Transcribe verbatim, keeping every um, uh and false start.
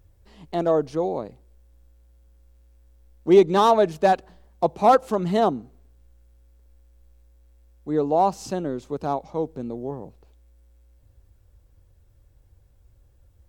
and our joy. We acknowledge that apart from Him, we are lost sinners without hope in the world.